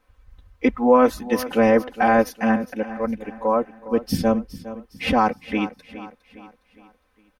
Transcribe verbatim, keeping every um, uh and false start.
It was described as an electronic record with some sharp teeth.